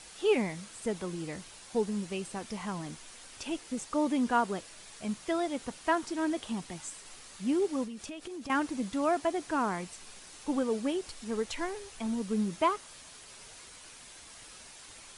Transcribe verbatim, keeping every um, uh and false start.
"Here," said the leader, holding the vase out to Helen. "Take this golden goblet and fill it at the fountain on the campus. You will be taken down to the door by the guards, who will await your return and will bring you back